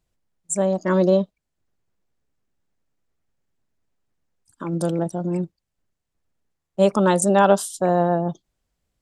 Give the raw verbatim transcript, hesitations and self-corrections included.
ازيك عامل ايه؟ الحمد لله تمام. ايه كنا عايزين نعرف آه،